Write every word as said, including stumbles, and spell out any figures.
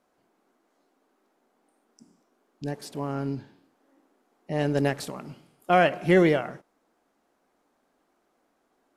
Next one, and the next one. All right, here we are.